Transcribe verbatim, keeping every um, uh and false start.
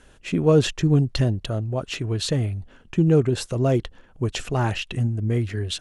She was too intent on what she was saying to notice the light which flashed in the Major's